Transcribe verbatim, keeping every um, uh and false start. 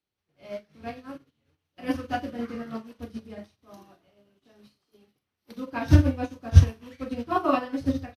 której no, rezultaty będziemy mogli podziwiać po części z Łukaszem, ponieważ Łukasz już podziękował, ale myślę, że tak